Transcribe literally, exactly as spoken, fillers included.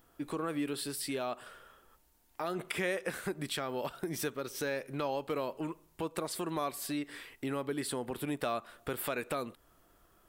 il coronavirus sia anche, diciamo, di sé per sé no, però un, può trasformarsi in una bellissima opportunità per fare tanto